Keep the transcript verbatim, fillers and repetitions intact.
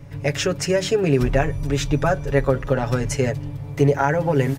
একশো ছিয়াশি মিলিমিটার বৃষ্টিপাত রেকর্ড করা হয়েছে। তিনি আরও বলেন,